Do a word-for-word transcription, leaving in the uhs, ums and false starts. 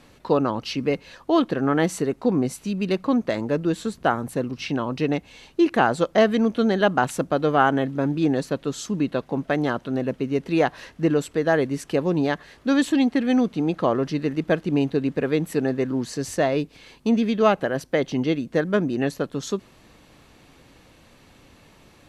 conocive, oltre a non essere commestibile, contenga due sostanze allucinogene. Il caso è avvenuto nella Bassa Padovana. Il bambino è stato subito accompagnato nella pediatria dell'ospedale di Schiavonia, dove sono intervenuti i micologi del Dipartimento di Prevenzione dell'U L S S sei. Individuata la specie ingerita, il bambino è stato sottoposto